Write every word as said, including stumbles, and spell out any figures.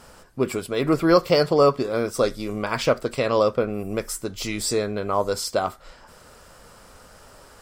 which was made with real cantaloupe, and it's like you mash up the cantaloupe and mix the juice in and all this stuff.